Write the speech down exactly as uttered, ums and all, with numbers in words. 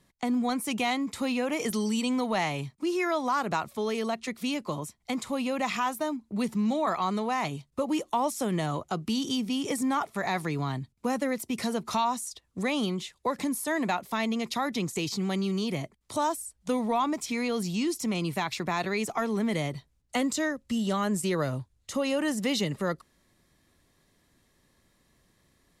And once again, Toyota is leading the way. We hear a lot about fully electric vehicles, and Toyota has them with more on the way. But we also know a B E V is not for everyone. Whether it's because of cost, range, or concern about finding a charging station when you need it. Plus, the raw materials used to manufacture batteries are limited. Enter Beyond Zero, Toyota's vision for a